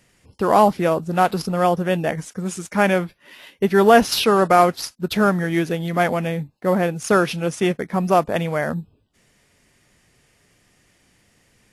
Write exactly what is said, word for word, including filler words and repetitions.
through all fields and not just in the relative index, because this is kind of, if you're less sure about the term you're using, you might want to go ahead and search and just see if it comes up anywhere.